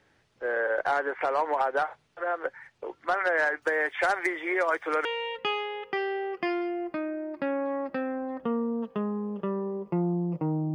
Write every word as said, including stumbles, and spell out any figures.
عرض سلام و ادب دارم. من به چند ویژگی آیت الله